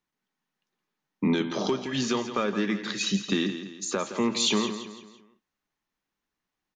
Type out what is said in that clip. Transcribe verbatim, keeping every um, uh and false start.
Ne produisant pas d'électricité, sa fonction